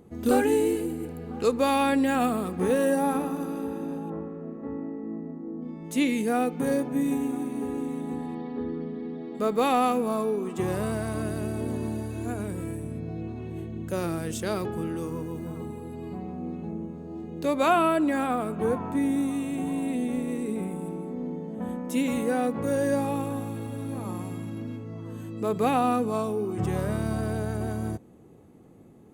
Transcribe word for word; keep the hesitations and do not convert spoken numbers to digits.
torí tó bá ní àgbéyà tí a gbé bí bàbá wa ò jẹ́ ká ṣàkólò. Tó bá ní àgbé bí tí a gbéyà bàbá wa ò jẹ́.